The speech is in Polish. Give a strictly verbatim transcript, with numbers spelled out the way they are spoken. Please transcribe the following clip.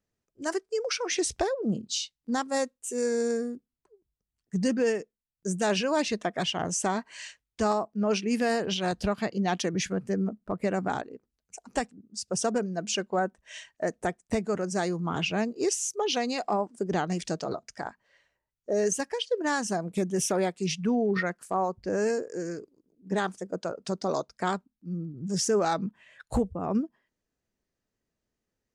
nawet nie muszą się spełnić. Nawet yy, gdyby zdarzyła się taka szansa, to możliwe, że trochę inaczej byśmy tym pokierowali. Takim sposobem na przykład tak, tego rodzaju marzeń jest marzenie o wygranej w totolotka. Za każdym razem, kiedy są jakieś duże kwoty, gram w tego totolotka, wysyłam kupon,